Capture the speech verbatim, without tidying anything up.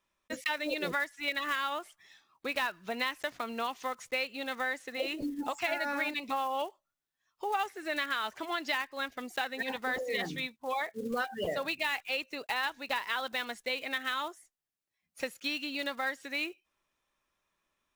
Southern University in the house. We got Vanessa from Norfolk State University. Okay, the green and gold. Who else is in the house? Come on, Jacqueline from Southern University at Shreveport. Love it. So we got A through F. We got Alabama State in the house. Tuskegee University.